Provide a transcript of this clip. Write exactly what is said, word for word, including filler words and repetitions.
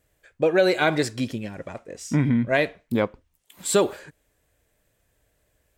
But really, I'm just geeking out about this, mm-hmm. right? Yep. So